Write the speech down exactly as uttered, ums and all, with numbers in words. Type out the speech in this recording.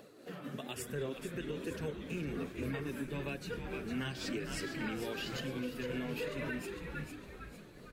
A stereotypy dotyczą innych. My mamy budować nasz język miłości, intymności.